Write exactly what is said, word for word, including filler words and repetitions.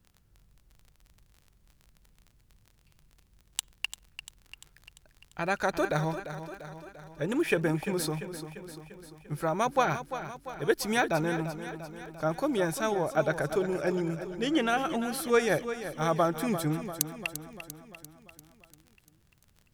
Adaka to da ho. Enim hwe benkum so. Mframa bɔ a ebetumi adane no. Kanko miensa wɔ adaka to no anim. Ne nyina ahosuo yɛ ahabantuntum.